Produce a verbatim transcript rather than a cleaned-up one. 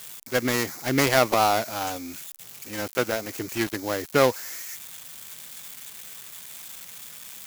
that may I may have uh, um, you know said that in a confusing way. So